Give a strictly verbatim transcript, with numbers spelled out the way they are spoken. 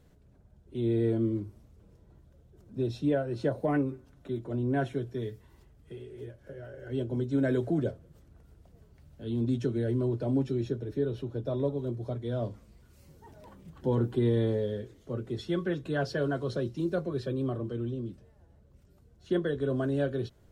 Eh, decía, decía Juan que con Ignacio este, eh, habían cometido una locura. Hay un dicho que a mí me gusta mucho que dice: prefiero sujetar loco que empujar quedado. Porque, porque siempre el que hace una cosa distinta es porque se anima a romper un límite. Siempre que la humanidad crece.